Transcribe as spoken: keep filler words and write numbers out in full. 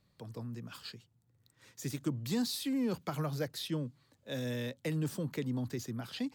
pendant des marchés. C'est que bien sûr, par leurs actions, euh, elles ne font qu'alimenter ces marchés,